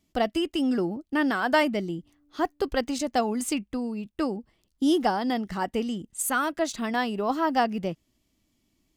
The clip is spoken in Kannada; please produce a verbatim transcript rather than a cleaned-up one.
ಪ್ರತೀ ತಿಂಗ್ಳು ನನ್ ಆದಾಯದಲ್ಲಿ ಹತ್ತು ಪ್ರತಿಶತ ಉಳ್ಸಿಟ್ಟೂ ಇಟ್ಟೂ ಈಗ ನನ್ ಖಾತೆಲಿ ಸಾಕಷ್ಟ್ ಹಣ ಇರೋ ಹಾಗಾಗಿದೆ.